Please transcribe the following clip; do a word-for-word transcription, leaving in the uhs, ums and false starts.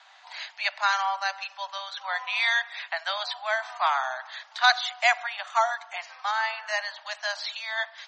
Be upon all thy people, those who are near and those who are far. Touch every heart and mind that is with us here,